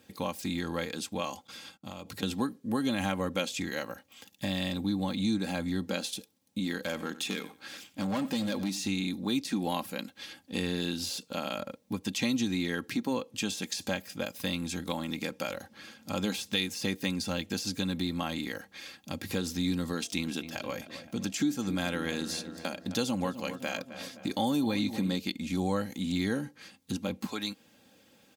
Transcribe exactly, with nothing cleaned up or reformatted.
kick off the year right as well, uh, because we're we're going to have our best year ever, and we want you to have your best year ever too. And one thing that we see way too often is uh, with the change of the year, people just expect that things are going to get better. Uh, they say things like, this is going to be my year uh, because the universe deems it that way. But the truth of the matter is uh, it doesn't work like that. The only way you can make it your year is by putting